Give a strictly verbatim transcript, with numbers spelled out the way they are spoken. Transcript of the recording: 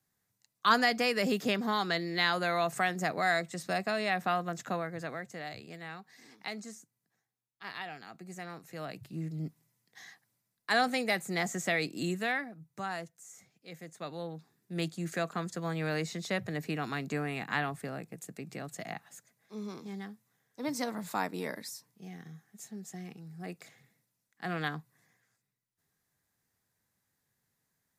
on that day that he came home and now they're all friends at work, just be like, oh, yeah, I followed a bunch of coworkers at work today, you know? And just, I, I don't know, because I don't feel like you, I don't think that's necessary either, but if it's what will make you feel comfortable in your relationship and if you don't mind doing it, I don't feel like it's a big deal to ask, mm-hmm. you know? They've been together for five years. Yeah, that's what I'm saying. Like, I don't know.